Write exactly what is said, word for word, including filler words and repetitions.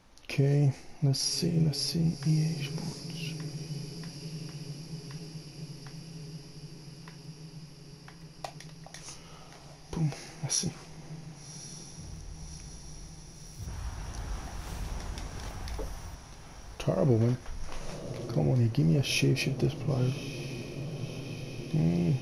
Okay, let's see, let's see, E A Sports. Boom, let's see. Terrible, man. Come on, here, give me a shapeshift this player. Mm.